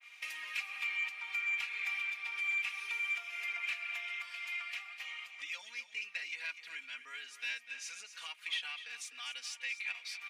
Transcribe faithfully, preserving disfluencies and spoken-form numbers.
The only thing that you have to remember is that this is a coffee shop, it's not a steakhouse.